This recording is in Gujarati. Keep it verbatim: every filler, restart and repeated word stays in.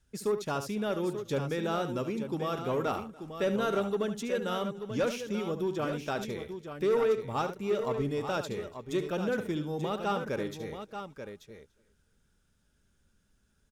ઓગણીસો છ્યાસી ના રોજ જન્મેલા નવીન કુમાર ગૌડા તેમના રંગમંચીય નામ યશથી વધુ જાણીતા છે. તેઓ એક ભારતીય અભિનેતા છે જે કન્નડ ફિલ્મોમાં કામ કરે છે.